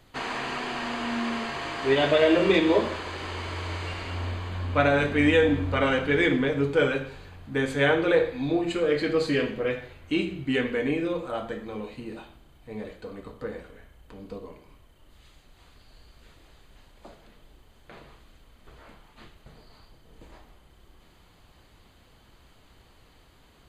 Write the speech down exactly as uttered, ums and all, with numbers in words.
Voy a pagar lo mismo. Para, despedir, para despedirme de ustedes, deseándole mucho éxito siempre y bienvenido a la tecnología en electrónicos p r punto com.